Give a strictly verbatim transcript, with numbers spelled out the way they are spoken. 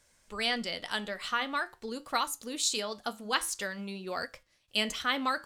branded under Highmark Blue Cross Blue Shield of Western New York and Highmark